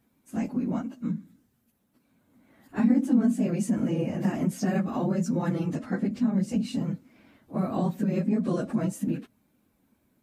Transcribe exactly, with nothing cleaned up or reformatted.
It's like we want them. I heard someone say recently that instead of always wanting the perfect conversation or all three of your bullet points to be